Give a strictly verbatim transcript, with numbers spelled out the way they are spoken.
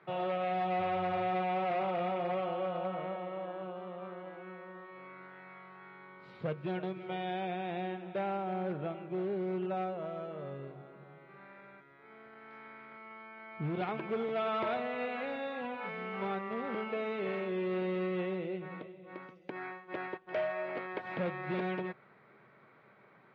सजन Mandy रंगला रंग लाए मन ले सजन